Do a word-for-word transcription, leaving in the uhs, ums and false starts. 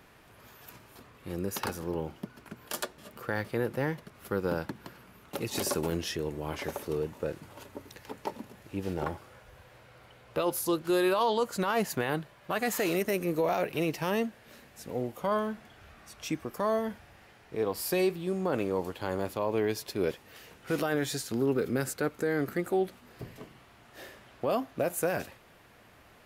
And this has a little crack in it there for the, it's just the windshield washer fluid, but even though belts look good, it all looks nice, man. Like I say, anything can go out anytime. It's an old car, it's a cheaper car, it'll save you money over time, that's all there is to it. Hood liner's just a little bit messed up there and crinkled. Well, that's that.